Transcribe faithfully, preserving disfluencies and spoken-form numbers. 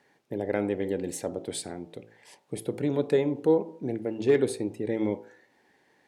nella grande veglia del Sabato Santo. Questo primo tempo nel Vangelo sentiremo